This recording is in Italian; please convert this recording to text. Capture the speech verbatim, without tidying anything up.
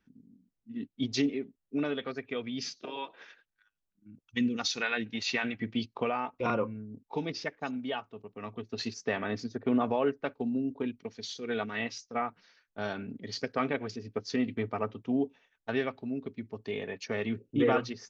i ge- una delle cose che ho visto, mh, avendo una sorella di dieci anni più piccola, Chiaro. mh, come sia cambiato proprio, no, questo sistema, nel senso che una volta comunque il professore, la maestra, ehm, rispetto anche a queste situazioni di cui hai parlato tu, aveva comunque più potere, cioè riusciva a Vero.